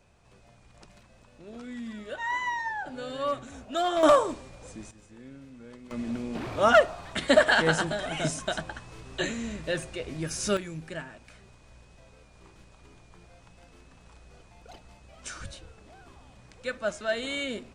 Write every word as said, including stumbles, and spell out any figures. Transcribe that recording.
Uy, ¡ah! ¡No! ¡No! Sí, sí, sí, venga, menú. ¡Ay! Jesucristo. Es que yo soy un crack. ¿Qué pasó ahí?